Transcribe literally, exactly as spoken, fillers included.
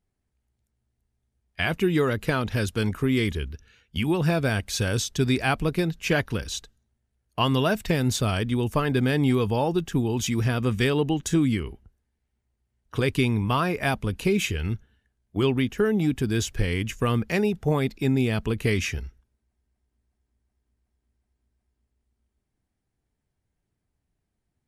After your account has been created, you will have access to the applicant checklist. On the left-hand side, you will find a menu of all the tools you have available to you. Clicking My Application will return you to this page from any point in the application.